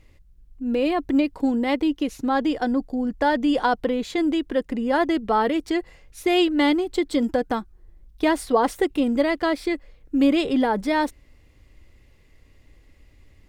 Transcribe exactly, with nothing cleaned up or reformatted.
में अपने खूनै दी किस्मा दी अनुकूलता दी आप्रेशन दी प्रक्रिया दे बारे च स्हेई मैह्नें च चिंतत आं। क्या सोआस्थ केंदरै कश मेरे इलाजै आस्तै